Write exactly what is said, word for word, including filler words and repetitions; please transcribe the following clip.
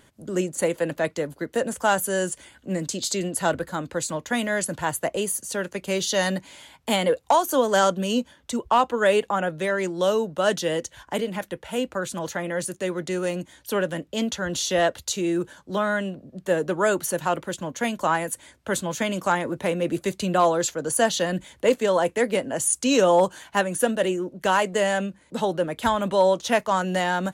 lead safe and effective group fitness classes, and then teach students how to become personal trainers and pass the A C E certification. And it also allowed me to operate on a very low budget. I didn't have to pay personal trainers if they were doing sort of an internship to learn the, the ropes of how to personal train clients. Personal training client would pay maybe fifteen dollars for the session. They feel like they're getting a steal, having somebody guide them, hold them accountable, check on them.